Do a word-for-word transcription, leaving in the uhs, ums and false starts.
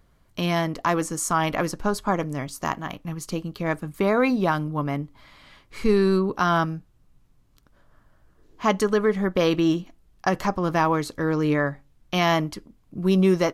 And I was assigned, I was a postpartum nurse that night, and I was taking care of a very young woman who um, had delivered her baby a couple of hours earlier. And we knew that